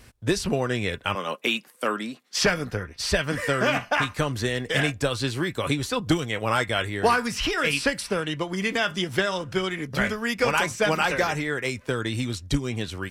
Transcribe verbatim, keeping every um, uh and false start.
This morning at, I don't know, eight thirty. seven thirty. seven thirty, he comes in yeah. and he does his recall. He was still doing it when I got here. Well, I was here at six thirty, but we didn't have the availability to do right. the recall until seven thirty. When I got here at eight thirty, he was doing his recall.